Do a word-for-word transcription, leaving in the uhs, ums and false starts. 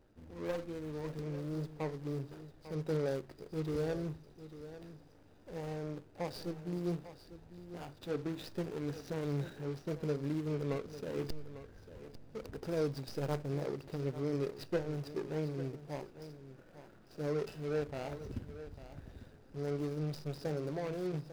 reggae wanting is probably something like E D M, and possibly after a brief stint in the sun, I was thinking of leaving them outside. But the clouds have set up and that would kind of ruin the experiment of it raining in the pots. So I wait till the day pass, and then give them some sun in the morning.